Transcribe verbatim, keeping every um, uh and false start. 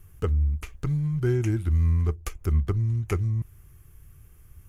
Bum, bum, bum, bum, bum, bum, bum.